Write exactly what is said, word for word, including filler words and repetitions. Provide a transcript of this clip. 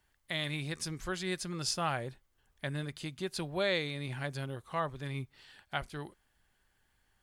and he hits him. First, he hits him in the side, and then the kid gets away and he hides under a car. But then he, after